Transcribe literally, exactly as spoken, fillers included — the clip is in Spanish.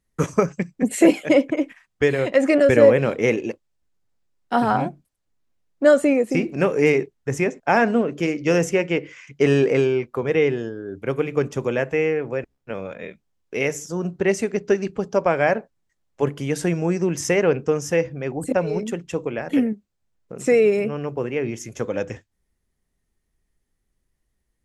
Sí, Pero, es que no pero sé. bueno, el... Ajá. ujú. No, sigue, Sí, sigue. no, eh, ¿decías? Ah, no, que yo decía que el, el comer el brócoli con chocolate, bueno, eh, es un precio que estoy dispuesto a pagar porque yo soy muy dulcero, entonces me gusta mucho Sí. el chocolate. Entonces, no, Sí. no podría vivir sin chocolate.